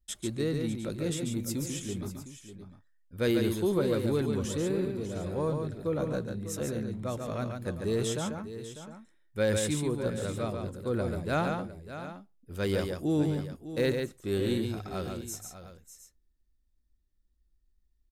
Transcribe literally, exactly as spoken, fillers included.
כדי להיפגש עם מציאות שלמה. וילכו ויבואו אל משה ואל אהרון ואל כל עדת ישראל אל מדבר פרן קדשה, וישיבו אותם דבר את כל העדה, ויראו את פרי הארץ.